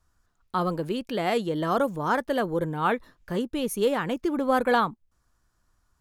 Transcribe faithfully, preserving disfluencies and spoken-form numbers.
அவங்க வீட்ல எல்லாரும் வாரத்துல ஒரு நாள் கைபேசியை அணைத்து விடுவார்களாம்.